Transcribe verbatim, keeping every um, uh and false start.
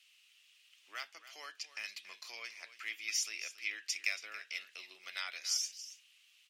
Rappaport and McCoy had previously appeared together in Illuminatus!